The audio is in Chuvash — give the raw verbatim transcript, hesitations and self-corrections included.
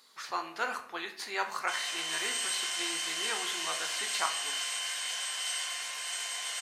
Ушлантарах полиция япӑхрах членӗре преступленийсене уҫӑмлатасси чакнӑ.